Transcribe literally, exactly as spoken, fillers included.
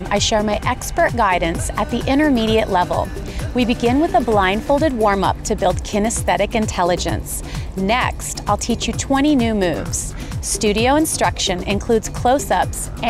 I share my expert guidance at the intermediate level. We begin with a blindfolded warm-up to build kinesthetic intelligence. Next, I'll teach you twenty new moves. Studio instruction includes close-ups and